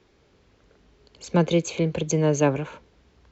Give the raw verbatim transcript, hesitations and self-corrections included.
смотреть фильм про динозавров